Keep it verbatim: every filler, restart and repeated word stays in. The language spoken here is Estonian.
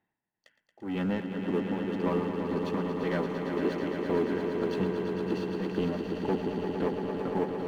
Kui energiakulud moodustavad organisatsiooni tegevuse juures liiga soodusest protsenti, siis see kliimatud kokku toob ja hoop.